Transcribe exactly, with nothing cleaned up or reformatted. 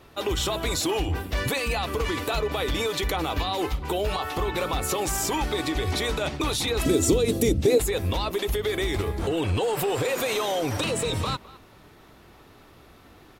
No Shopping Sul, venha aproveitar o bailinho de carnaval com uma programação super divertida nos dias dezoito e dezenove de fevereiro. O novo Réveillon desembarca.